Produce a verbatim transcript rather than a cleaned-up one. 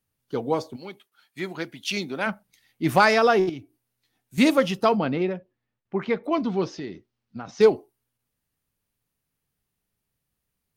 que eu gosto muito, vivo repetindo, né? E vai ela aí. Viva de tal maneira, porque quando você nasceu,